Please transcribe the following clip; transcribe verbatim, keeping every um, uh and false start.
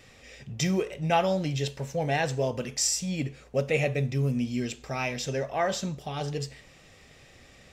do not only just perform as well, but exceed what they had been doing the years prior. So there are some positives.